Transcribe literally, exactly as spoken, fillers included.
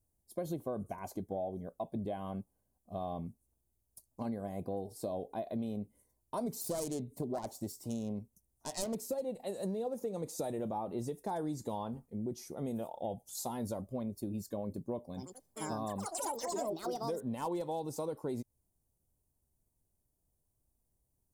especially for a basketball when you're up and down um, on your ankle. So, I, I mean, I'm excited to watch this team. I, I'm excited, and, and the other thing I'm excited about is if Kyrie's gone, in which, I mean, all signs are pointing to he's going to Brooklyn. Um, now, we have all this, now we have all this other crazy